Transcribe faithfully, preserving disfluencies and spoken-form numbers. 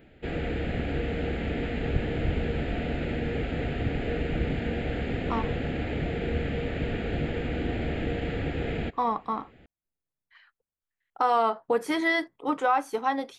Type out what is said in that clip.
哦哦哦。呃，我其实我主要喜欢的体